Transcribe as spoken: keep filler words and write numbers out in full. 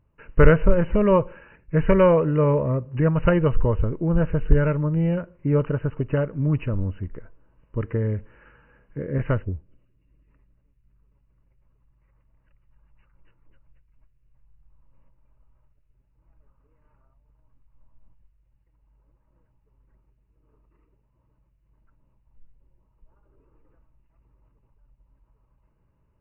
Pero eso, eso lo, eso lo, lo, digamos, hay dos cosas. Una es estudiar armonía y otra es escuchar mucha música, porque es así.